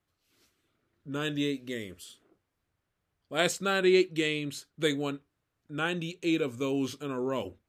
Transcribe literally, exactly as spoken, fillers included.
ninety-eight games. Last ninety-eight games, they won ninety-eight of those in a row.